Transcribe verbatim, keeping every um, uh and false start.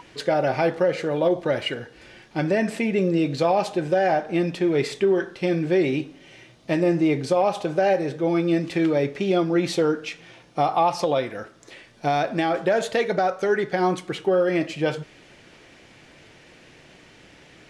It's got a high pressure, a low pressure. I'm then feeding the exhaust of that into a Stewart ten V, and then the exhaust of that is going into a P M Research uh, oscillator. Uh, now it does take about thirty pounds per square inch just